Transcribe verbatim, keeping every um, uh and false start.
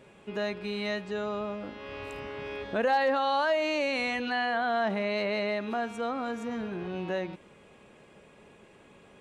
जिंदगी जो रहो न है मज़ो जिंदगी।